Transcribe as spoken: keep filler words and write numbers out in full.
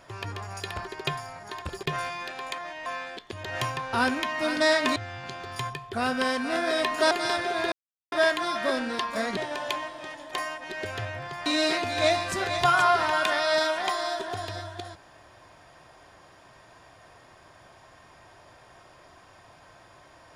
अंत नहीं कवन कवन गुण